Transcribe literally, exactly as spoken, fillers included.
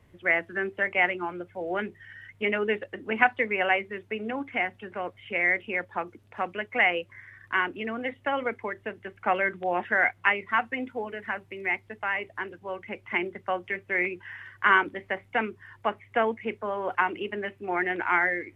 residents are getting on the phone. You know, there's, we have to realise there's been no test results shared here pub- publicly. Um, you know, and there's still reports of discoloured water. I have been told it has been rectified and it will take time to filter through um, the system. But still people, um, even this morning, are